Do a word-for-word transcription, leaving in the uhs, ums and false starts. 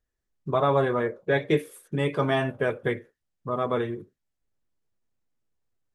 बराबर है भाई, practice make a man perfect. बराबर है।